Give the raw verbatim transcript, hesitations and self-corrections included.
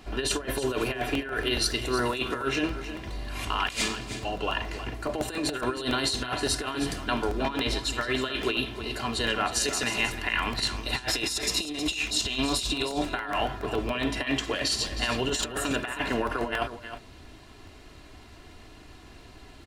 This rifle that we have here is the three oh eight version, uh, in all black. A couple things that are really nice about this gun. Number one is it's very lightweight. It comes in at about six and a half pounds. It has a sixteen inch stainless steel barrel with a one in ten twist, and we'll just start from the back and work our way out.